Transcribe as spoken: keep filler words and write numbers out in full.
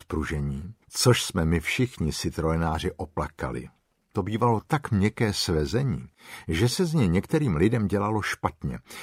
odpružení, což jsme my všichni citroenáři oplakali. To bývalo tak měkké svezení, že se z něj některým lidem dělalo špatně.